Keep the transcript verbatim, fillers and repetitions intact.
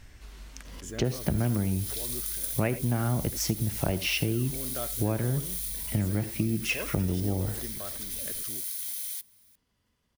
Just a memory. Right now it signified shade, water, and refuge from the war.